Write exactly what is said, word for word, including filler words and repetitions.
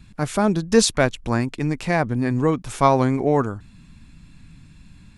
I found a dispatch blank in the cabin and wrote the following order.